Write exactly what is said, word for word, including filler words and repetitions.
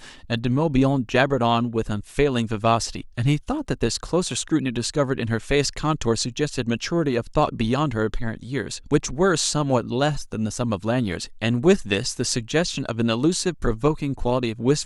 and de Maubion jabbered on with unfailing vivacity, and he thought that this closer scrutiny discovered in her face contour suggested maturity of thought beyond her apparent years, which were somewhat less than the sum of Lanyard's, and with this the suggestion of an elusive, provoking quality of wistful